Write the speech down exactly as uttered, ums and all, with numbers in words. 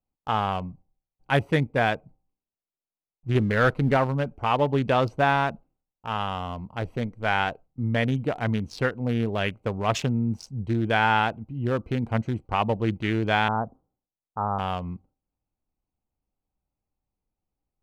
Um, I think that the American government probably does that. Um, I think that many, go- I mean, certainly like the Russians do that. European countries probably do that. Um,